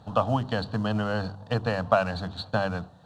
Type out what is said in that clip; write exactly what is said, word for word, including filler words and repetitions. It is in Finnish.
mutta huikeasti mennyt eteenpäin esimerkiksi näiden